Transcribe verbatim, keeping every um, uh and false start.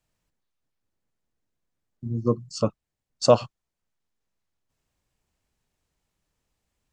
بالظبط، صح. صح.